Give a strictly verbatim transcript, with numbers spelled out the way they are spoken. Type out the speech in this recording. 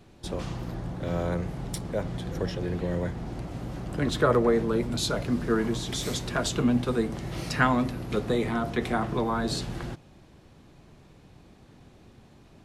So, um, yeah, unfortunately didn't go our way. Things got away late in the second period. It's just a testament to the talent that they have to capitalize